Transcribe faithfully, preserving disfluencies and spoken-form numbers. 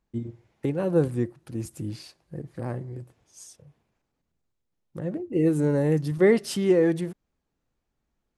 E tem nada a ver com o PlayStation. Aí, ai, meu Deus do céu. Mas beleza, né? Divertia, eu